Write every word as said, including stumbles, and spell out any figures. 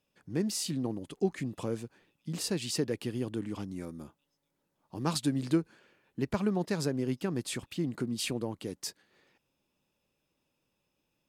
Même s'ils n'en ont aucune preuve, il s'agissait d'acquérir de l'uranium. En mars deux mille deux, les parlementaires américains mettent sur pied une commission d'enquête.